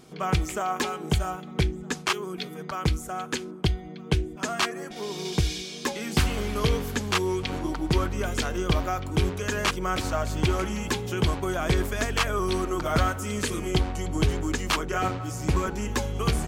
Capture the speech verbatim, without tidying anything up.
Bamisa, Bamisa, you live in Bamisa. I if you know food, you go body as I dey waka kuru kere ki ma ṣàṣeyọrí. Ṣé mo pé ayé fẹ́lẹ́ o, no guarantee so mi jubo jubo ju for their busy body. No